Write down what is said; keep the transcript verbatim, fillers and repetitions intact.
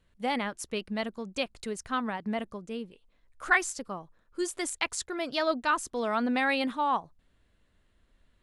Then outspake Medical Dick to his comrade Medical Davy. Christicle, who's this excrement yellow gospeler on the Marion Hall?